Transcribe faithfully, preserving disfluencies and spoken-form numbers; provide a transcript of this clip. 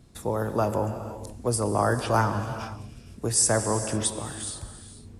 Floor level was a large lounge with several juice bars.